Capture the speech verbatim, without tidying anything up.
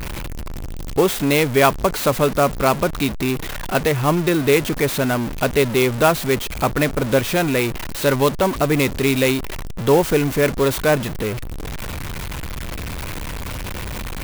ਉਸ ਨੇ ਵਿਆਪਕ ਸਫਲਤਾ ਪ੍ਰਾਪਤ ਕੀਤੀ ਅਤੇ ਹਮ ਦਿਲ ਦੇ ਚੁਕੇ ਸਨਮ ਅਤੇ ਦੇਵਦਾਸ ਵਿੱਚ ਆਪਣੇ ਪ੍ਰਦਰਸ਼ਨ ਲਈ ਸਰਵੋਤਮ ਅਭਿਨੇਤਰੀ ਲਈ ਦੋ ਫਿਲਮਫੇਅਰ ਪੁਰਸਕਾਰ ਜਿੱਤੇ।